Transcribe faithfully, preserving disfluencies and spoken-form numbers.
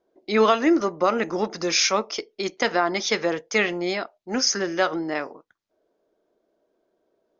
Yuɣal d imḍebber n Groupe de Choc i yettabaɛen akabar n tirni n usellaɣ-nneɣ.